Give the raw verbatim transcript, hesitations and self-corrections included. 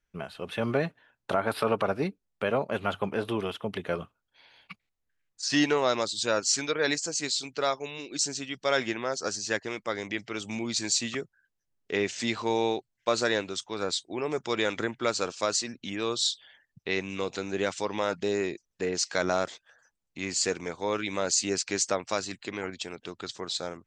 Más. Opción B, trabajas solo para ti, pero es más, com- es duro, es complicado. Sí, no, además, o sea, siendo realista, si es un trabajo muy sencillo y para alguien más, así sea que me paguen bien, pero es muy sencillo, eh, fijo, pasarían dos cosas. Uno, me podrían reemplazar fácil y dos, eh, no tendría forma de, de escalar y ser mejor y más si es que es tan fácil que, mejor dicho, no tengo que esforzarme.